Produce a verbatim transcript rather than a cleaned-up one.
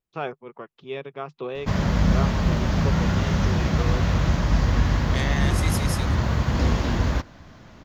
¿sabes? Por cualquier gasto extra que tengamos, algún inconveniente y todo eso. Eh, sí, sí, sí.